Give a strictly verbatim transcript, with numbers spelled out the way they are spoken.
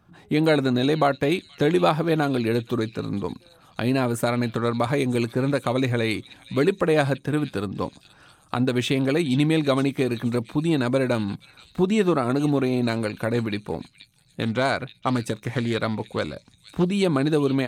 எங்களது நிலைப்பாட்டை தெளிவாகவே நாங்கள் எடுத்துரைத்திருந்தோம். ஐநா விசாரணை தொடர்பாக எங்களுக்கு இருந்த கவலைகளை வெளிப்படையாக தெரிவித்திருந்தோம். அந்த விஷயங்களை இனிமேல் கவனிக்க இருக்கின்ற புதிய நபரிடம் புதியதொரு அணுகுமுறையை நாங்கள் கடைபிடிப்போம் என்றார் அமைச்சர் கெஹலிய ரம்புக்வெல. புதிய மனித உரிமை